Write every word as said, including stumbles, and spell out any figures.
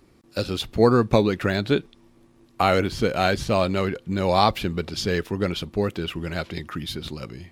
As a supporter of public transit, I would say I saw no no option but to say if we're going to support this, we're going to have to increase this levy.